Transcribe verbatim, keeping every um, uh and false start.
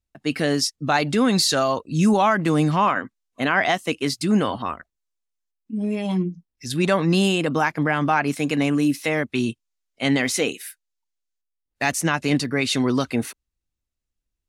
because by doing so, you are doing harm. And our ethic is do no harm. Mm. Because we don't need a black and brown body thinking they leave therapy and they're safe. That's not the integration we're looking for.